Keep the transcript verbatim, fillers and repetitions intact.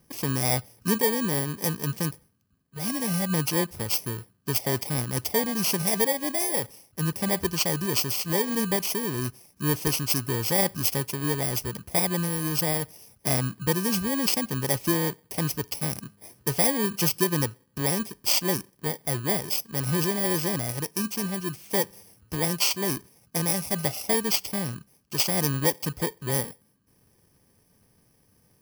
Listen, uh, you've been in there and, and, and think, why haven't I had my drug tester this whole time? I totally should have it over there. And you come up with this idea. So slowly but surely, your efficiency goes up. You start to realize where the problem areas are. Um, but it is really something that I feel comes with time. If I were just given a blank slate, that I was, when I was in Arizona, I had an eighteen hundred foot blank slate, and I had the hardest time deciding what to put where.